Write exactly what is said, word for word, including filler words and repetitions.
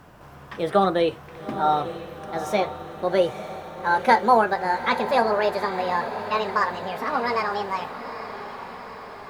is going to be, uh, as I said, will be uh, cut more, but uh, I can feel little ridges on the, uh, down in the bottom in here, so I'm going to run that on in there.